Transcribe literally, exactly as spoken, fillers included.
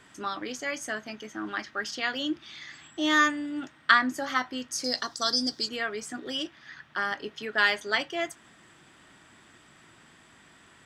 small research, so thank you so much for sharing. And I'm so happy to uploading the video recently. Uh, if you guys like it,